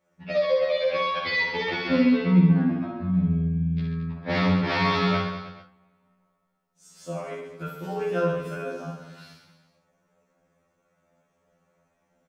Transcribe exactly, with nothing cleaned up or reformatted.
Sorry, before we go any further,